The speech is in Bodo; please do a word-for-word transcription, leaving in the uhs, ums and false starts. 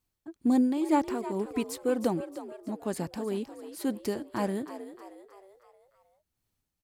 मोननै जाथावगौ पिट्सफोर दं, मख'जाथावयै शुद्ध आरो